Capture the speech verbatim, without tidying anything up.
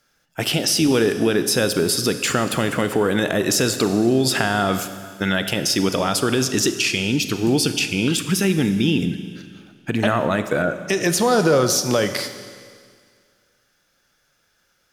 I can't see what it what it says, but this is like Trump twenty twenty-four, and it, it says the rules have, and I can't see what the last word is. Is it changed? The rules have changed? What does that even mean? I do not like that. It's one of those, like,